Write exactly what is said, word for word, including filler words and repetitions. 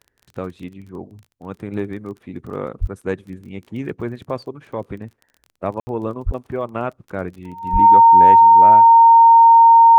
nostalgia de jogo. Ontem eu levei meu filho pra, pra cidade vizinha aqui e depois a gente passou no shopping, né? Tava rolando um campeonato, cara, de, de League of Legends lá.